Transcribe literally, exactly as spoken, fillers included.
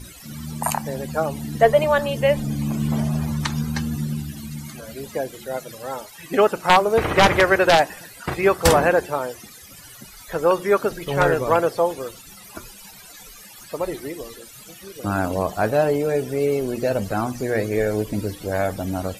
There they come. Does anyone need this? No, these guys are driving around. You know what the problem is? You got to get rid of that vehicle ahead of time. Because those vehicles be Don't trying to run it. us over. Somebody's reloading. reloading. Alright, well, I got a U A V. We got a bounty right here. We can just grab and not